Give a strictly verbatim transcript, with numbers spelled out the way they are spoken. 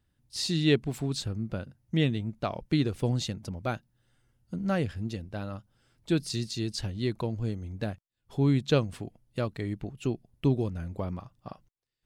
企业不敷成本，面临倒闭的风险怎么办？那也很简单啊，就集结产业工会民代，呼吁政府要给予补助，渡过难关嘛。啊，